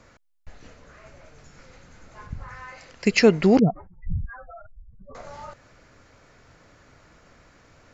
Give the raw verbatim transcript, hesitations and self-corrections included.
Ты чё, дура?